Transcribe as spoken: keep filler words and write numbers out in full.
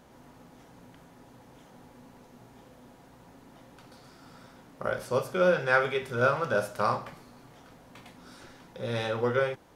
Alright, so let's go ahead and navigate to that on the desktop. And we're going